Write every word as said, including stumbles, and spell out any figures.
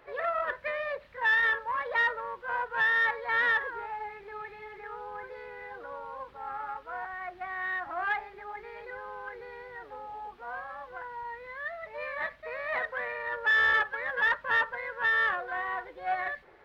Юсышка моя луговая, люли-люли, луговая, ой, люли-люли, луговая. Эх, ты была, была, побывала, где